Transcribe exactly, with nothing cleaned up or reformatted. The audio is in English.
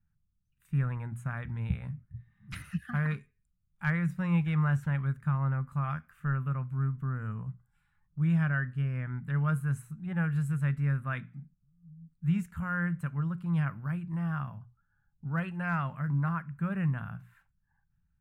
feeling inside me. I I was playing a game last night with Colin O'Clock for a little brew brew. We had our game. There was this, you know, just this idea of like, these cards that we're looking at right now, right now are not good enough.